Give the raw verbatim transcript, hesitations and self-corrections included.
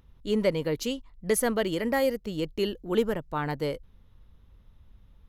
இந்த நிகழ்ச்சி டிசம்பர் இரண்டாயிரத்தி எட்டில் ஒளிபரப்பானது.